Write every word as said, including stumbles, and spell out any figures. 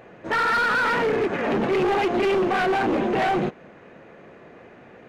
Die! Die Leute in Balance!